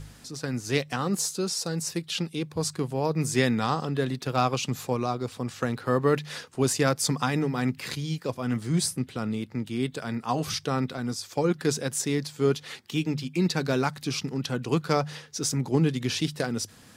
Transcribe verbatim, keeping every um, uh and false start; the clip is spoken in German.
Es ist ein sehr ernstes Science-Fiction-Epos geworden, sehr nah an der literarischen Vorlage von Frank Herbert, wo es ja zum einen um einen Krieg auf einem Wüstenplaneten geht, einen Aufstand eines Volkes erzählt wird gegen die intergalaktischen Unterdrücker. Es ist im Grunde die Geschichte eines